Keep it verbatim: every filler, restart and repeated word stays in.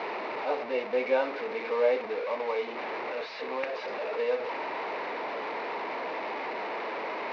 as they began to decorate the unwavering silhouettes ahead.